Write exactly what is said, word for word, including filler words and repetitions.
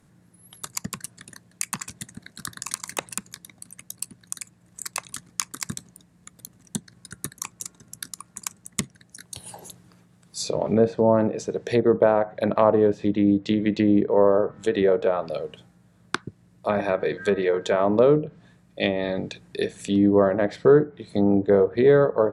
So on this one, is it a paperback, an audio C D, D V D, or video download? I have a video download, and if you are an expert, you can go here, or